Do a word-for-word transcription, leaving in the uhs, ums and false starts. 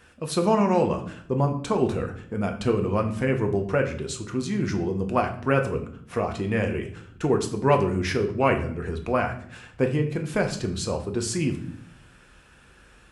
Of Savonarola the monk told her, in that tone of unfavourable prejudice which was usual in the black brethren, frati neri, towards the brother who showed white under his black, that he had confessed himself a deceiver.